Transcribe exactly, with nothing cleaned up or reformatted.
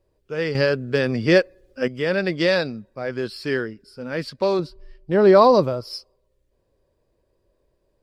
They had been hit again and again by this series, and I suppose nearly all of us